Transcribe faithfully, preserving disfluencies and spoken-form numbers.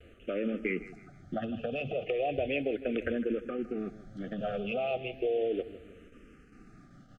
Sabemos que las diferencias se dan también porque son diferentes los autos, el dinámico, los